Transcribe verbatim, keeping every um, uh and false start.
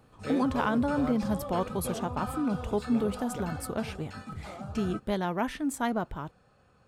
um unter anderem den Transport russischer Waffen und Truppen durch das Land zu erschweren. Die Belarusian Cyber Partner